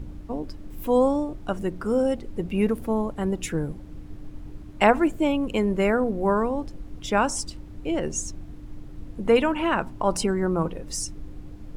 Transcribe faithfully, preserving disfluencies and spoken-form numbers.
world full of the good, the beautiful, and the true. Everything in their world just is. They don't have ulterior motives.